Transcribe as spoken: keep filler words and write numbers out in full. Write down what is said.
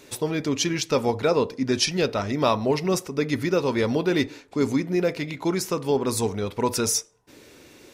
Основните училишта во градот и дечињата имаа можност да ги видат овие модели кои во иднина ќе ги користат во образовниот процес.